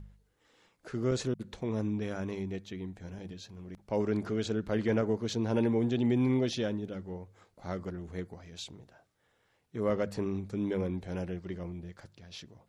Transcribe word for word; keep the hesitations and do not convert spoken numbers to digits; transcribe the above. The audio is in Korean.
그것을 통한 내 안의 내적인 변화에 대해서는 우리 바울은 그것을 발견하고 그것은 하나님을 온전히 믿는 것이 아니라고 과거를 회고하였습니다. 이와 같은 분명한 변화를 우리 가운데 갖게 하시고